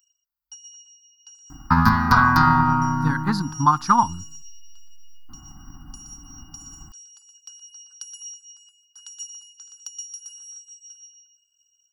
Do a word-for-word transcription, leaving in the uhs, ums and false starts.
Well, there isn't much on.